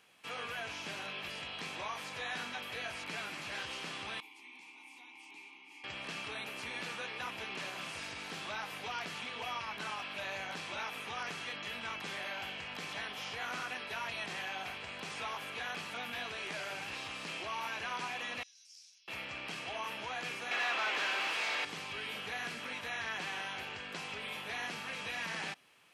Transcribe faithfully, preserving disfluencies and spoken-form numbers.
Lost in the discontent, cling to the senses, cling to the nothingness. Laugh like you are not there, laugh like you do not care. Tension and dying hair, soft and familiar, wide-eyed and warm waves and evidence. Breathe in, breathe in, breathe in, breathe in.